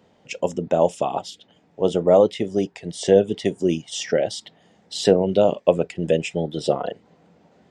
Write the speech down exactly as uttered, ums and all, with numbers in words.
of the Belfast was a relatively conservatively stressed cylinder of a conventional design.